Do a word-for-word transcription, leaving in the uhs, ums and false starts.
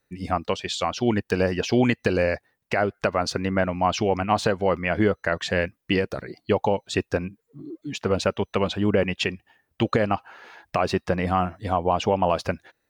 ihan tosissaan suunnittelee ja suunnittelee käyttävänsä nimenomaan Suomen asevoimia hyökkäykseen Pietariin, joko sitten ystävänsä ja tuttavansa Judenicin tukena tai sitten ihan, ihan vaan suomalaisten